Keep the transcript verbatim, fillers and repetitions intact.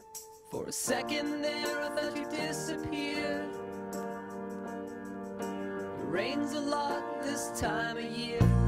For a second there I thought you disappeared. It rains a lot this time of year.